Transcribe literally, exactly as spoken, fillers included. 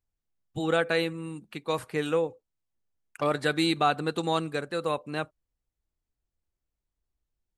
पूरा time kick off खेल लो, और जब भी बाद में तुम ऑन करते हो तो अपने आप